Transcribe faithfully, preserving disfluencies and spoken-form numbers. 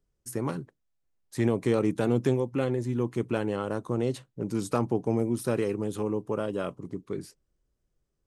esté mal, sino que ahorita no tengo planes y lo que planeaba era con ella. Entonces tampoco me gustaría irme solo por allá porque pues